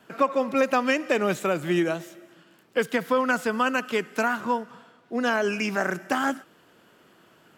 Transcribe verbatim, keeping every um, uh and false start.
marcó completamente nuestras vidas es que fue una semana que trajo una libertad